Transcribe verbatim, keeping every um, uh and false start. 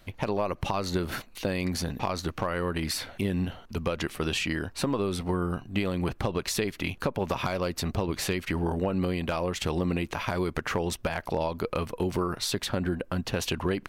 had a lot of positive things and positive priorities in the budget for this year. Some of those were dealing with public safety. A couple of the highlights in public safety were one million dollars to eliminate the Highway Patrol's backlog of over six hundred untested rape